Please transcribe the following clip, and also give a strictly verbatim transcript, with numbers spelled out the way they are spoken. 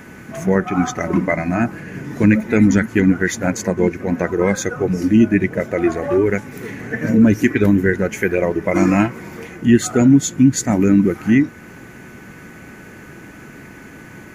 forte no estado do Paraná. Conectamos aqui a Universidade Estadual de Ponta Grossa como líder e catalisadora, uma equipe da Universidade Federal do Paraná, e estamos instalando aqui